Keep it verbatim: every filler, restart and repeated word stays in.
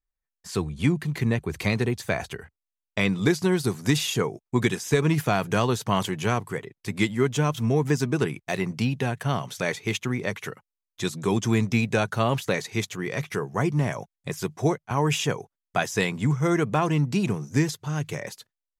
so you can connect with candidates faster. And listeners of this show will get a seventy-five dollars sponsored job credit to get your jobs more visibility at Indeed.com slash History Extra. Just go to Indeed.com slash History Extra right now and support our show by saying you heard about Indeed on this podcast.